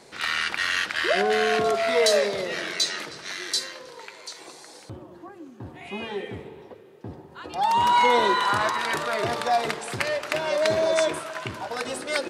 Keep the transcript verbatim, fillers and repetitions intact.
Okay. Three. Аплодисменты.